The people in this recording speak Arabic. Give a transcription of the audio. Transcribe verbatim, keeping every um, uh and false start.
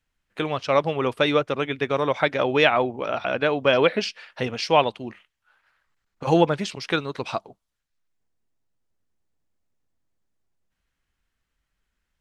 اكلهم وهنشربهم، ولو في اي وقت الراجل ده جرى له حاجه او وقع او اداؤه بقى وحش هيمشوه على طول. فهو ما فيش مشكله انه يطلب حقه.